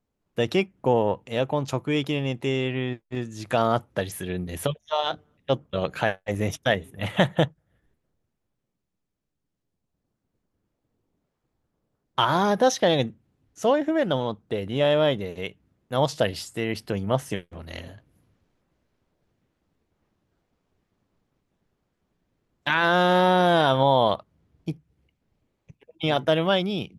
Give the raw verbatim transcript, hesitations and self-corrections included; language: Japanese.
だから結構エアコン直撃で寝てる時間あったりするんで、それはちょっと改善したいですね。ああ、確かに、そういう不便なものって ディーアイワイ で直したりしてる人いますよね。ああ、もう、一気に当たる前に